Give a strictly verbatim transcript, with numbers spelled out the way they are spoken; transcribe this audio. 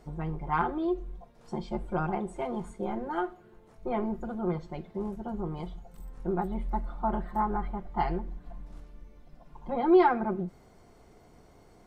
Węgrami? W sensie Florencja, nie Sienna? Nie wiem, nie zrozumiesz tej gry, nie zrozumiesz. Tym bardziej w tak chorych ranach jak ten. To ja miałam robić